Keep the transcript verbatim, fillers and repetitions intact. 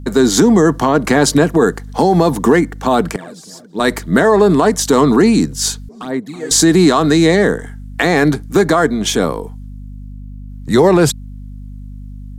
The Zoomer Podcast Network, home of great podcasts like Marilyn Lightstone Reads, Idea City on the Air, and The Garden Show. You're listening.